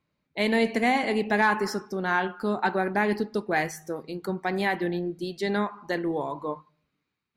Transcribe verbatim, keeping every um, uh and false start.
E noi tre, riparati sotto un alco, a guardare tutto questo, in compagnia di un indigeno del luogo.